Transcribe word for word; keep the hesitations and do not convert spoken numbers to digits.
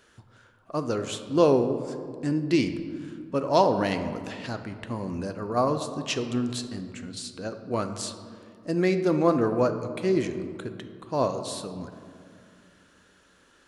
Others low and deep, but all rang with a happy tone that aroused the children's interest at once and made them wonder what occasion could cause so much.